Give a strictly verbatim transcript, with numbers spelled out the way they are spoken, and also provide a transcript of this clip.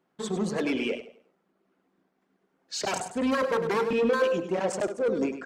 सुरू झालेली आहे. शास्त्रीय पद्धतीने इतिहासाचं लेखन